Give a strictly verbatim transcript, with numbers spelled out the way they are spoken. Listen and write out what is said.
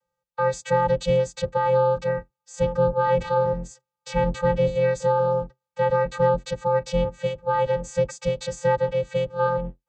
Our strategy is to buy older, single-wide homes, ten to twenty years old, that are twelve to fourteen feet wide and sixty to seventy feet long.